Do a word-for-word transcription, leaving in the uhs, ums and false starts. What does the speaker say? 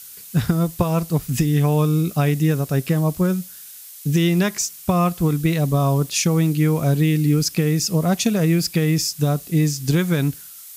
part of the whole idea that I came up with. The next part will be about showing you a real use case, or actually a use case that is driven